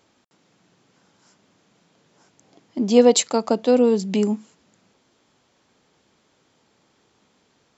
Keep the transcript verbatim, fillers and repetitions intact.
девочка которую сбил